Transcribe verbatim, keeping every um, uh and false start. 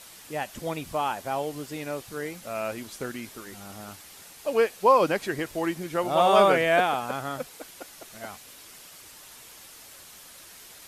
Yeah, twenty-five. How old was he in oh three? Uh, he was thirty-three. Uh-huh. Oh, wait. Whoa, next year hit forty-two, drove a one eleven. Oh, yeah. Uh-huh. Yeah.